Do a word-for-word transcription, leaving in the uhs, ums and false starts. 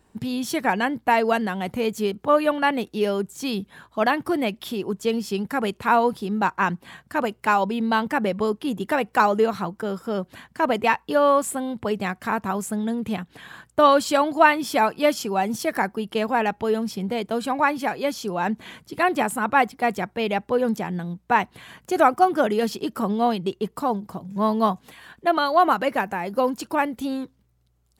皮适合咱台湾人的体质，保养咱的腰子，互咱困会去有精神，较袂头晕目暗，较袂高面盲，较袂无记忆，较袂交流效果好，较袂定腰酸背痛、骹头酸软痛。多上欢笑叶寿丸适合规家伙来保养身体。多上欢笑叶寿丸，一天食三摆，一摆食八粒，保养食两摆。这段广告里又是一空五二一空空五五。那么我嘛要甲大家讲，即款天。